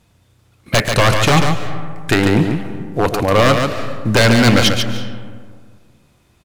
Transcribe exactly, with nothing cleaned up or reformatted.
Megtartja, tény, ott marad, de nemes.